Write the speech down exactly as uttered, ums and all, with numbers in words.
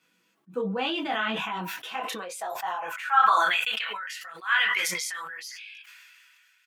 the way that I have kept myself out of trouble, and I think it works for a lot of business owners,